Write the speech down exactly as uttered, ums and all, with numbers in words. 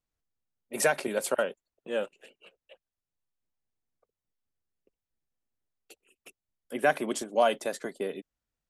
Exactly, that's right. Yeah. Exactly, which is why Test cricket